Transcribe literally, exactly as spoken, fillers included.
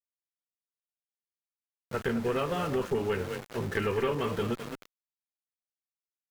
La temporada no fue buena, aunque logró mantener